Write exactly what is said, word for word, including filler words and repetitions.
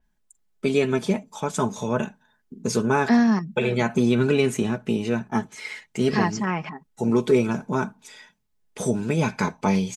ไปเรียนมาแค่คอร์สสองคอร์สอะแต่ส่วนมากอ่ปาริญญาตรีมันก็เรียนสี่ห้าปีใช่ป่ะอ่ะทีนี้ผมค่ะใช่ค่ะผมรู้ตัวเองแล้วว่าผมไม่อยากกลับไป